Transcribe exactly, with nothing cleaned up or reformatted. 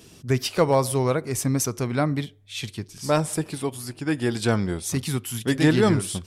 dakika bazlı olarak S M S atabilen bir şirketiz. Ben sekiz otuz ikide geleceğim diyorsun. sekiz otuz ikide Ve geliyor geliyoruz. Musun?